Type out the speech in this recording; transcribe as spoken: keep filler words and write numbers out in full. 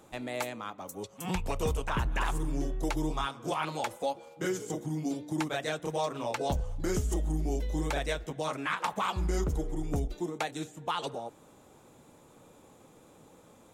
Eme ma bago mpototo ta dafrumo kokuru ma guan mo fo be sokuru mo kuru beje to bor no bo be sokuru mo kuru beje to bor na kwa mbe kokuru mo kuru beje su balo bo